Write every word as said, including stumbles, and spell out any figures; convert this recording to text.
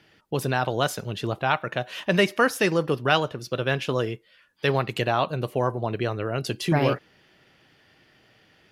was an adolescent when she left Africa. And they first they lived with relatives, but eventually they wanted to get out, and the four of them wanted to be on their own. So two right. were